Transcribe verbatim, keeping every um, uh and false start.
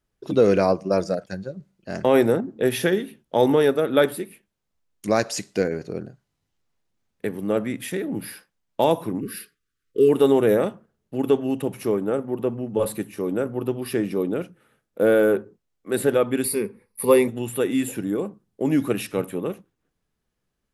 Bu da öyle aldılar zaten canım. Yani Aynen. E şey Almanya'da Leipzig. Leipzig'de evet öyle. E bunlar bir şey olmuş. Ağ kurmuş. Oradan oraya. Burada bu topçu oynar. Burada bu basketçi oynar. Burada bu şeyci oynar. E, mesela birisi Flying Bulls'ta iyi sürüyor. Onu yukarı çıkartıyorlar.